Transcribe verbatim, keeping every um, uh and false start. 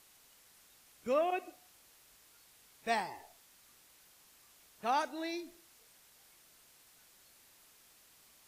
Good, bad. Godly,